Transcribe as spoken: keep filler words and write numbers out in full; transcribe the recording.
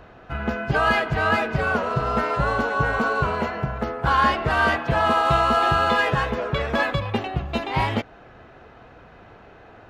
Joy, joy, joy. I've got joy like a river. And